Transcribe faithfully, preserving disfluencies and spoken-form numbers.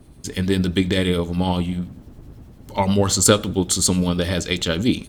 and then the big daddy of them all, you are more susceptible to someone that has H I V.